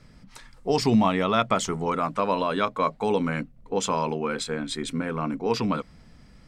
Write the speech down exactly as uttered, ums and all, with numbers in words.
Osuma ja läpäisy voidaan tavallaan jakaa kolmeen osa-alueeseen. Siis meillä on niin kuin osuma